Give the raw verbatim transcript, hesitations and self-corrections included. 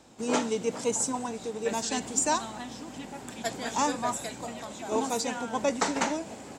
Oui, les dépressions, les, les machins, tout ça. Un jour, je l'ai pas pris. Ah, parce qu'elle comprend pas. Oh, enfin, je ne comprends pas du tout l'hébreu.